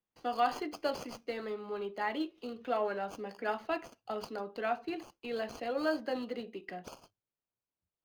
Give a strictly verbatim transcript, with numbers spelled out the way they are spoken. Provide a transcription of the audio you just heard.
Fagòcits del sistema immunitari inclouen els macròfags, els neutròfils i les cèl·lules dendrítiques.